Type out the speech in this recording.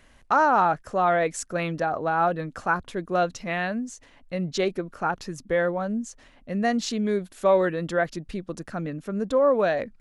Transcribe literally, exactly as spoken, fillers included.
"Ah!" Clara exclaimed out loud and clapped her gloved hands, and Jacob clapped his bare ones, and then she moved forward and directed people to come in from the doorway.